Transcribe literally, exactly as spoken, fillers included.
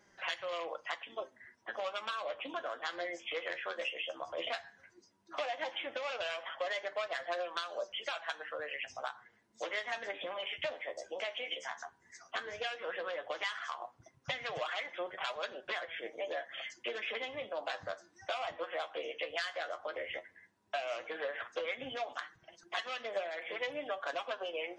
他说我他听不，他跟我说妈，我听不懂他们学生说的是什么回事。后来他去多了，他回来就跟我讲，他说妈，我知道他们说的是什么了。我觉得他们的行为是正确的，应该支持他们。他们的要求是为了国家好，但是我还是阻止他。我说你不要去那个这个学生运动吧，早晚都是要被镇压掉的，或者是呃，就是被人利用吧。他说那个学生运动可能会被人